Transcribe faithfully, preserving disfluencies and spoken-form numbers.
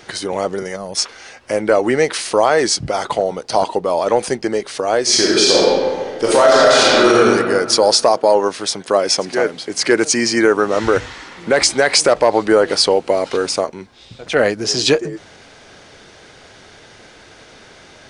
because we don't have anything else. And uh, we make fries back home at Taco Bell. I don't think they make fries here, so the fries are actually really, really good. So I'll stop over for some fries sometimes. It's good. It's good. It's easy to remember. Next next step up will be like a soap opera or something. That's right. This is just...